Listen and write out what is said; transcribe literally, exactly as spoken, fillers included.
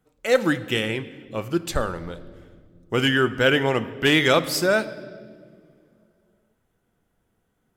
every game of the tournament. Whether you're betting on a big upset